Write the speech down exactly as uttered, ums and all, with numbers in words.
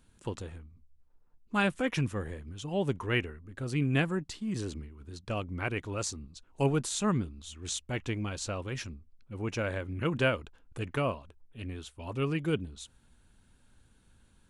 grateful to him. My affection for him is all the greater because he never teases me with his dogmatic lessons or with sermons respecting my salvation, of which I have no doubt that God, in his fatherly goodness,